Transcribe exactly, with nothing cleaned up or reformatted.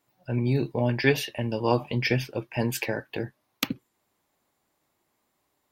A mute laundress and the love interest of Penn's character.